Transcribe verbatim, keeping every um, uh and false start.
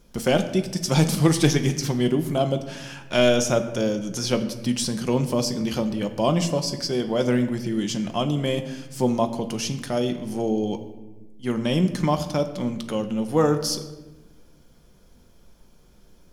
befertigt, die zweite Vorstellung jetzt von mir aufnehmen. Äh, es hat, äh, das ist aber die deutsche Synchronfassung und ich habe die japanische Fassung gesehen. Weathering with You ist ein Anime von Makoto Shinkai, wo Your Name gemacht hat und Garden of Words.